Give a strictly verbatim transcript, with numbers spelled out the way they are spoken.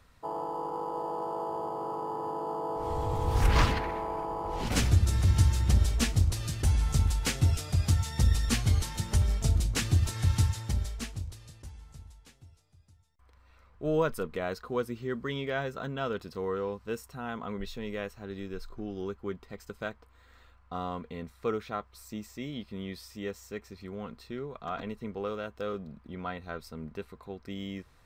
What's up guys, Kawezi here, bringing you guys another tutorial. This time I'm going to be showing you guys how to do this cool liquid text effect um, in Photoshop C C. You can use C S six if you want to. Uh, anything below that though, you might have some difficulties.